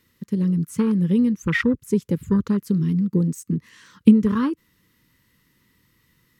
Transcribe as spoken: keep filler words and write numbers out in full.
langem zähen Ringen verschob sich der Vorteil zu meinen Gunsten. In drei